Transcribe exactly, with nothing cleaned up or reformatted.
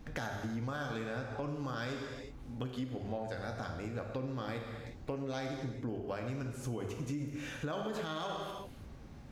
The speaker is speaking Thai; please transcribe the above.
อากาศดีมากเลยนะต้นไม้เมื่อกี้ผมมองจากหน้าต่างนี้แบบต้นไม้ต้นไร่ที่คุณปลูกไว้นี่มันสวยจริงๆแล้วเมื่อเช้า